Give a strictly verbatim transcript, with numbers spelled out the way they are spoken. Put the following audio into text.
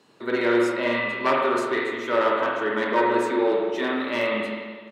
videos, and love the respect you show our country. May God bless you all. Jim and